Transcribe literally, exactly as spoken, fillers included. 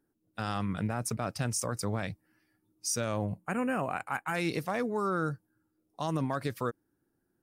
Um, and that's about ten starts away. So I don't know. I, I if I were on the market for